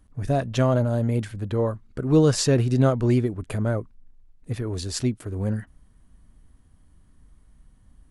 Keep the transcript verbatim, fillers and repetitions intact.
With that, John and I made for the door, but Willis said he did not believe it would come out, if it was asleep for the winter.